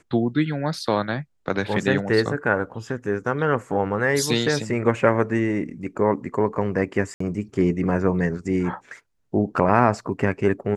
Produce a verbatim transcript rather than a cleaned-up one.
tudo em uma só, né? Pra Com defender em uma só. certeza, cara, com certeza. Da melhor forma, né? E Sim, você, sim. assim, gostava de, de, col- de colocar um deck assim, de quê? De mais ou menos, de o clássico, que é aquele com